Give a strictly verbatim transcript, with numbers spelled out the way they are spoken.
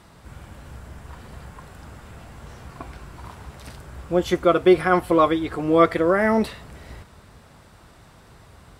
Once you've got a big handful of it, you can work it around.